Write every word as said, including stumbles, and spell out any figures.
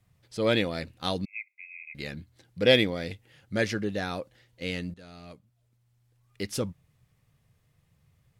So anyway, I'll again. But anyway, measured it out, and uh, it's a